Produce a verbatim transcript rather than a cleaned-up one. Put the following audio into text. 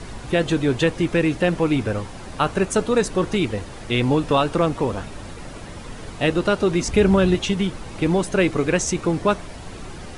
viaggio di oggetti per il tempo libero, attrezzature sportive e molto altro ancora. È dotato di schermo L C D che mostra i progressi con quattro